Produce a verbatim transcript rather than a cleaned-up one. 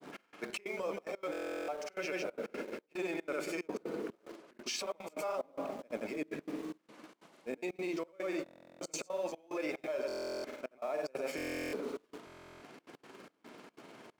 The kingdom of heaven is like treasure hidden in the field, which someone found and hid. Then in his joy he sells all that he has and hides that field.